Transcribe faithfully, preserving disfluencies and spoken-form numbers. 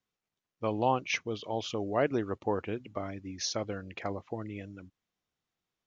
The launch was also widely reported by the Southern Californian.